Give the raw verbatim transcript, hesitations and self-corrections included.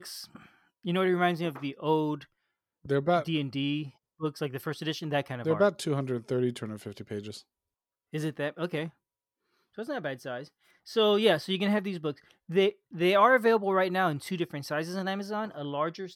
you know what it reminds me of? The old they're about D and D books, like the first edition, that kind of they're art. About two thirty, two fifty pages. Is it that? Okay. So it's not a bad size. So yeah, so you can have these books. They they are available right now in two different sizes on Amazon, a larger